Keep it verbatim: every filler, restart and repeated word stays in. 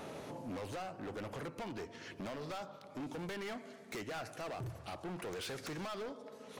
nos da lo que nos corresponde, no nos da un convenio que ya estaba a punto de ser firmado